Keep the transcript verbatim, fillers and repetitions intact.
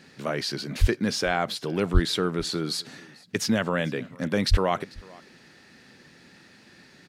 devices and fitness apps, delivery services. It's never ending. And thanks to Rocket